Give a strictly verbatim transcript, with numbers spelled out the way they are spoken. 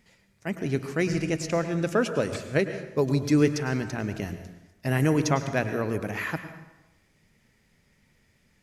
frankly, you're crazy to get started in the first place, right? But we do it time and time again. And I know we talked about it earlier, but I have